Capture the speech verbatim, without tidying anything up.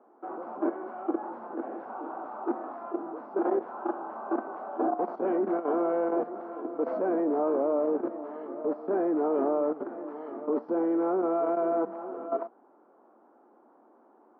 Hussein, Hussein,